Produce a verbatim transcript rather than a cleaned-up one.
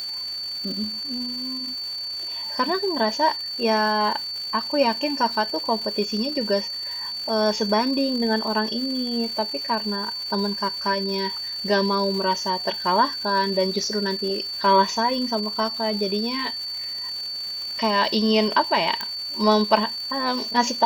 Mhm. Mmm, karena aku ngerasa, ya aku yakin Kakak tuh kompetisinya juga, eee, sebanding dengan orang ini, tapi karena temen Kakaknya nggak mau merasa terkalahkan dan justru nanti kalah saing sama Kakak, jadinya kayak ingin, apa ya, memper eee, ngasih